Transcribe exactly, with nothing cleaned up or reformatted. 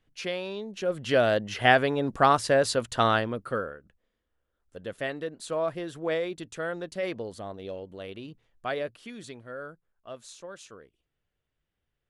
Change of judge having in process of time occurred. The defendant saw his way to turn the tables on the old lady by accusing her of sorcery.